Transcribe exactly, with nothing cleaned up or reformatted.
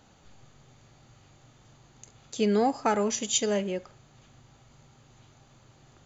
кино хороший человек